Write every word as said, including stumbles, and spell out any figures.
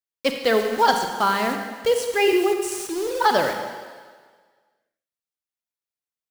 If there was a fire, this rain would smother it.